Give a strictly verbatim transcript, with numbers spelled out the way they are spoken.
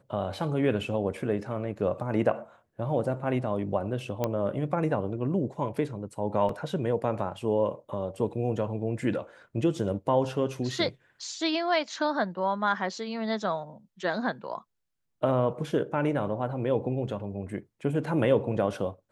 呃，上个月的时候我去了一趟那个巴厘岛，然后我在巴厘岛玩的时候呢，因为巴厘岛的那个路况非常的糟糕，它是没有办法说呃坐公共交通工具的，你就只能包车出行。是是因为车很多吗？还是因为那种人很多？呃，不是，巴厘岛的话，它没有公共交通工具，就是它没有公交车。